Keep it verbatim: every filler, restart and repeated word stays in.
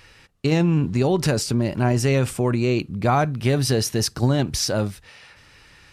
In the Old Testament, in Isaiah forty-eight, God gives us this glimpse of